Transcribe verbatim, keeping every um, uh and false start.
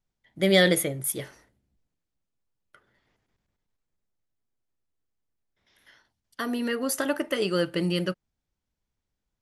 de mi adolescencia. A mí me gusta lo que te digo, dependiendo.